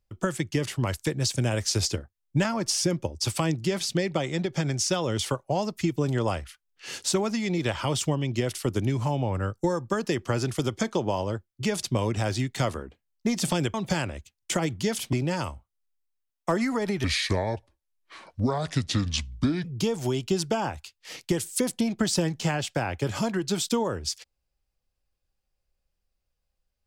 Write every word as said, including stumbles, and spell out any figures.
The perfect gift for my fitness fanatic sister. Now it's simple to find gifts made by independent sellers for all the people in your life. So whether you need a housewarming gift for the new homeowner or a birthday present for the pickleballer, Gift Mode has you covered. Need to find a Don't panic. Try Gift Me now. Are you ready to shop? Rakuten's Big Give Week is back. Get fifteen percent cash back at hundreds of stores.